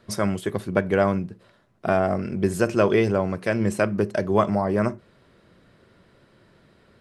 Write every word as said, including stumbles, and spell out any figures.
مثلا موسيقى في الباك جراوند. آم، بالذات لو ايه لو مكان مثبت اجواء معينة.